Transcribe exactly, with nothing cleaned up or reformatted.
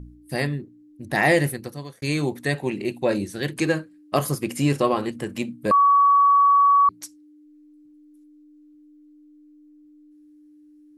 فاهم؟ انت عارف انت طابخ ايه وبتاكل ايه كويس. غير كده ارخص بكتير طبعا انت تجيب.